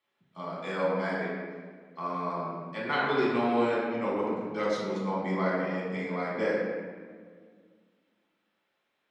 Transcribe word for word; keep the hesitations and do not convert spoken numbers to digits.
uh, Illmatic, um, and not really knowing, you know, what the production was gonna be like or anything like that.